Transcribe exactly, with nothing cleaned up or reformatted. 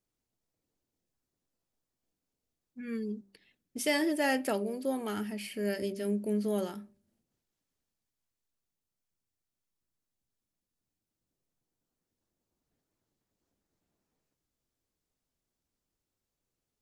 嗯，你现在是在找工作吗？还是已经工作了？